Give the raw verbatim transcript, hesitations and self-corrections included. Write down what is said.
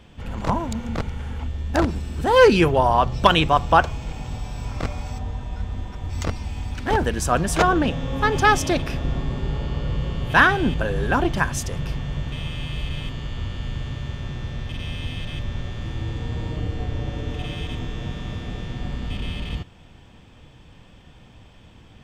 Come on. Oh, there you are, bunny butt butt. Oh, they're deciding to surround me. Fantastic. Fan-bloody-tastic.